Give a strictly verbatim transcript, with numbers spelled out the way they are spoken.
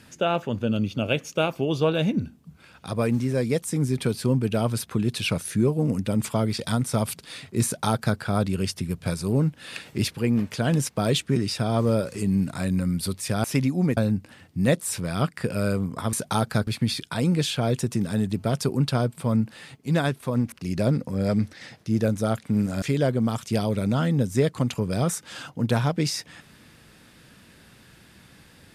darf und wenn er nicht nach rechts darf, wo soll er hin? Aber in dieser jetzigen Situation bedarf es politischer Führung und dann frage ich ernsthaft, ist A K K die richtige Person? Ich bringe ein kleines Beispiel. Ich habe in einem sozial-C D U-Netzwerk, äh, habe A K K, habe ich mich eingeschaltet in eine Debatte unterhalb von, innerhalb von Gliedern, ähm, die dann sagten, äh, Fehler gemacht, ja oder nein, sehr kontrovers. Und da habe ich